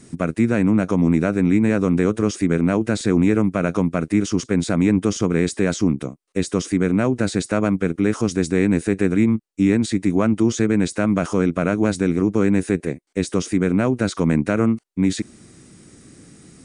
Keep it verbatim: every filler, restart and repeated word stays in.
partida en una comunidad en línea donde otros cibernautas se unieron para compartir sus pensamientos sobre este asunto. Estos cibernautas estaban perplejos desde N C T Dream, y N C T ciento veintisiete están bajo el paraguas del grupo N C T. Estos cibernautas comentaron, ni si